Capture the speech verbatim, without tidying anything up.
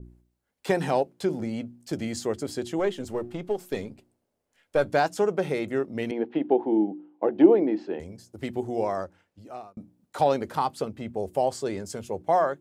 can help to lead to these sorts of situations where people think that that sort of behavior, meaning the people who are doing these things, the people who are um, calling the cops on people falsely in Central Park,